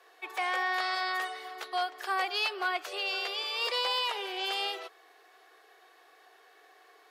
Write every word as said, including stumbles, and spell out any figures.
पोखरी मझी